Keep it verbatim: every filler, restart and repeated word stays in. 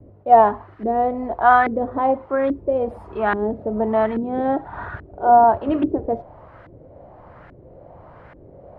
Ya, dan uh, the high priestess yang sebenarnya uh, ini bisa kasih